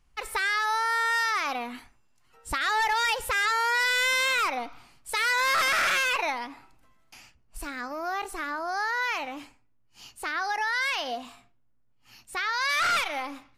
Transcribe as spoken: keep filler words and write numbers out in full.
Sahur. Sahur, oi, sahur. Sahur. Sahur, sahur. Sahur, oi. Sahur.